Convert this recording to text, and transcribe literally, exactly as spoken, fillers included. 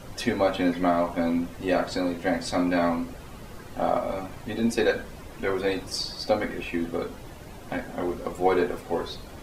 too much in his mouth, and he accidentally drank some down. Uh, he didn't say that there was any stomach issues, but I, I would avoid it, of course.